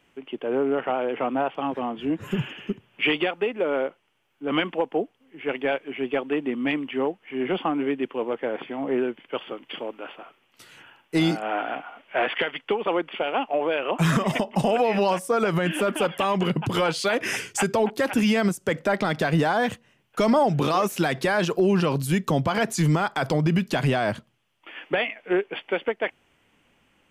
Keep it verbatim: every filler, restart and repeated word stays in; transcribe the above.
qui était là, là j'en ai assez entendu. J'ai gardé le, le même propos, j'ai, rega- j'ai gardé les mêmes jokes, j'ai juste enlevé des provocations et il n'y a plus personne qui sort de la salle. Et... Euh, est-ce qu'à Victo, ça va être différent? On verra. On va voir ça le vingt-sept septembre prochain. C'est ton quatrième spectacle en carrière. Comment on brasse la cage aujourd'hui comparativement à ton début de carrière? Bien, euh, ce spectacle